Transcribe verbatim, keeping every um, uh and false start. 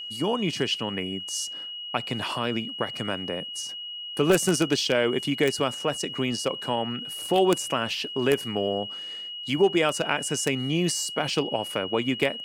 your nutritional needs, I can highly recommend it. For listeners of the show, if you go to athleticgreens.com forward slash live more, you will be able to access a new special offer where you get